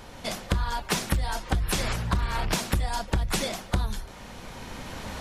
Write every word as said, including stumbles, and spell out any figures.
I put it, I put it, I put it, I put it, uh.